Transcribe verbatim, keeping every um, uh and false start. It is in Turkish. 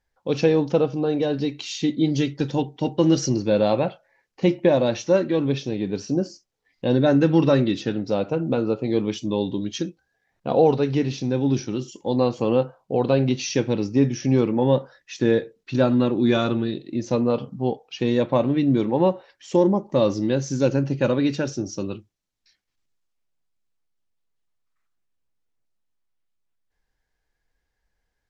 O Çayyolu tarafından gelecek kişi inecekte top, toplanırsınız beraber. Tek bir araçla Gölbaşı'na gelirsiniz. Yani ben de buradan geçerim zaten. Ben zaten Gölbaşı'nda olduğum için. Ya orada girişinde buluşuruz. Ondan sonra oradan geçiş yaparız diye düşünüyorum ama işte planlar uyar mı, insanlar bu şeyi yapar mı bilmiyorum ama bir sormak lazım ya. Siz zaten tek araba geçersiniz sanırım.